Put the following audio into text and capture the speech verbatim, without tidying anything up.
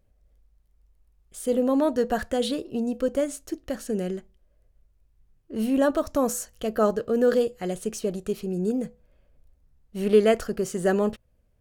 C'est le moment de partager une hypothèse toute personnelle. Vu l'importance qu'accorde Honoré à la sexualité féminine, vu les lettres que ses amantes